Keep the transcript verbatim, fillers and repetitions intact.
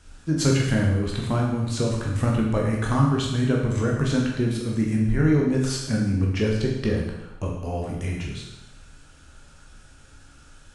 In such a family was to find oneself confronted by a Congress made up of representatives of the imperial myths and the majestic dead of all the ages.